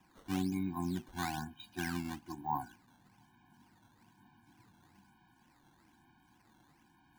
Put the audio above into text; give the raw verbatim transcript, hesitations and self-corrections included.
clinging on the plank, staring at the water.